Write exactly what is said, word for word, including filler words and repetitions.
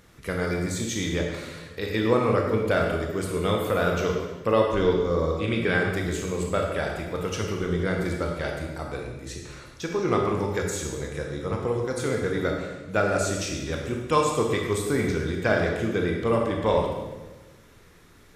il canale di Sicilia, e, e lo hanno raccontato di questo naufragio proprio uh, i migranti che sono sbarcati, quattrocentodue migranti sbarcati a Brindisi. C'è poi una provocazione che arriva, una provocazione che arriva dalla Sicilia. Piuttosto che costringere l'Italia a chiudere i propri porti